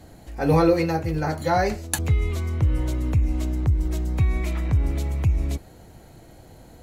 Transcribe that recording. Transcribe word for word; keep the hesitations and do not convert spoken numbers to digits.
Halo-haloin natin lahat, guys.